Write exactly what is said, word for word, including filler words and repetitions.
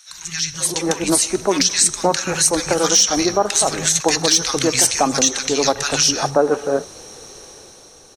Głównie jednostki policji, łącznie z kontrterrorystami w Warszawie. Pozwolimy sobie też tam do nich skierować taki apel, że